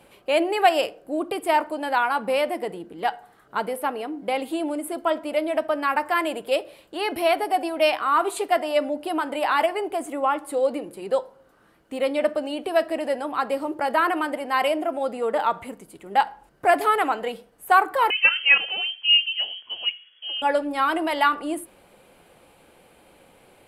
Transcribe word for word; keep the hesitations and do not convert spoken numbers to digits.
എന്നിവയെ കൂട്ടിച്ചേർക്കുന്നതാണ് ഭേദഗതി ബില്ല്. അതേസമയം ഡൽഹി മുനിസിപ്പൽ തിരഞ്ഞെടുപ്പ് നടക്കാനിരിക്കെ ഈ ഭേദഗതിയുടെ ആവശ്യകതയെ മുഖ്യമന്ത്രി അരവിന്ദ് കെജ്രിവാൾ ചോദ്യം ചെയ്തു. തിരഞ്ഞെടുപ്പ് നീട്ടിവെക്കരുതെന്നും അദ്ദേഹം പ്രധാനമന്ത്രി നരേന്ദ്രമോദിയോട് അഭ്യർത്ഥിച്ചിട്ടുണ്ട്. പ്രധാനമന്ത്രി, സർക്കാർ ും ഞാനുമെല്ലാം ഈ